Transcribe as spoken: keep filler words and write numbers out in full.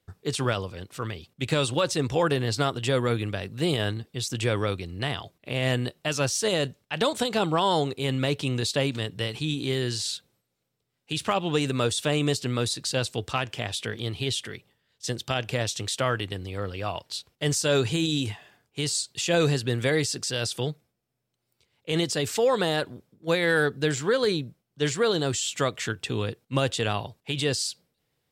it's relevant for me because what's important is not the Joe Rogan back then, it's the Joe Rogan now. And as I said, I don't think I'm wrong in making the statement that he is, he's probably the most famous and most successful podcaster in history since podcasting started in the early aughts. And so he, his show has been very successful, and it's a format where there's really, there's really no structure to it much at all. He just...